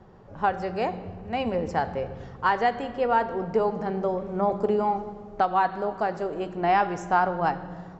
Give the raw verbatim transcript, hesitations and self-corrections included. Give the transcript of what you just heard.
हर जगह नहीं मिल जाते। आज़ादी के बाद उद्योग धंधों, नौकरियों, तबादलों का जो एक नया विस्तार हुआ है